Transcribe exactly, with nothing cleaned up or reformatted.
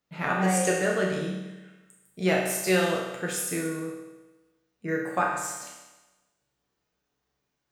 have the Right. stability, yet still pursue your quest.